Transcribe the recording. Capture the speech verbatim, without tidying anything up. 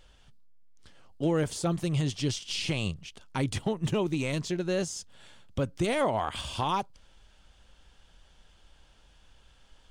or if something has just changed. I don't know the answer to this, but there are hot